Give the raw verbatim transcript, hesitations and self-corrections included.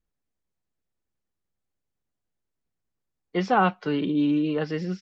Exato, e às vezes